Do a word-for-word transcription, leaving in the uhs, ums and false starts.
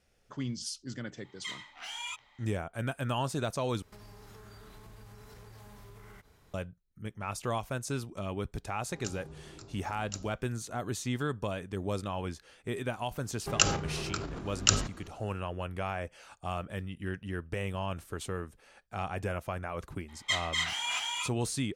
Queens is going to take this one. Yeah, and and honestly, that's always led McMaster offenses uh, with Potasic, is that he had weapons at receiver, but there wasn't always it, that offense just felt like a machine. It wasn't just you could hone it on one guy, um, and you're you're bang on for sort of uh, identifying that with Queens. Um, so we'll see.